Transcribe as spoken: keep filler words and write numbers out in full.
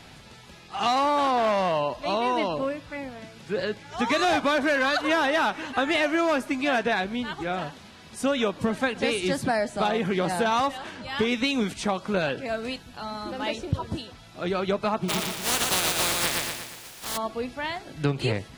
Oh, maybe oh. with boyfriend, right? Uh, together oh. with boyfriend, right? Yeah, yeah. I mean, everyone was thinking like that. I mean, yeah. So your perfect just, date just is by yourself, by yourself yeah. Yeah. bathing with chocolate. Yeah, with uh, my puppy. Oh, your your puppy. Uh, boyfriend. Don't care. If